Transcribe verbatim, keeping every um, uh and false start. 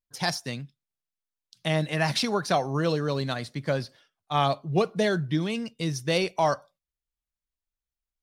testing, and it actually works out really, really nice because uh, what they're doing is they are